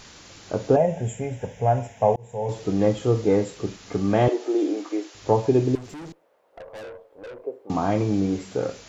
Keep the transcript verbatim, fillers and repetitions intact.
A plan to switch the plant's power source to natural gas could dramatically increase profitability, according to America's mining minister.